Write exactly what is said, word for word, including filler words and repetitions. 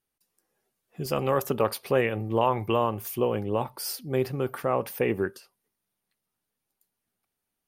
His unorthodox play and long blonde flowing locks made him a crowd favorite.